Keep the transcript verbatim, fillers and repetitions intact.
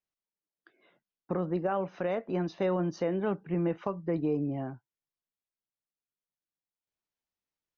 Prodigà el fred i ens féu encendre el primer foc de llenya.